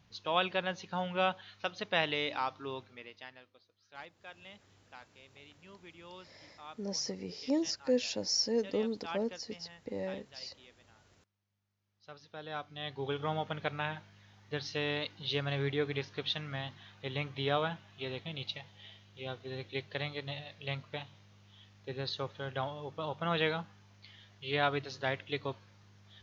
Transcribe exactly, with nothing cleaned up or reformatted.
Install करना सिखाऊंगा। सबसे पहले आप लोग मेरे चैनल को सब्सक्राइब कर लें ताकि मेरी न्यू वीडियोस आप Носовихинское шоссе, дом двадцать пять। सबसे पहले आपने गूगल क्रोम ओपन करना है। इधर से ये मैंने वीडियो की डिस्क्रिप्शन में ये लिंक दिया हुआ है, ये देखें नीचे, ये आप इधर क्लिक करेंगे लिंक पे तो इधर सॉफ्टवेयर डाउन ओपन हो जाएगा। ये आप इधर से राइट क्लिक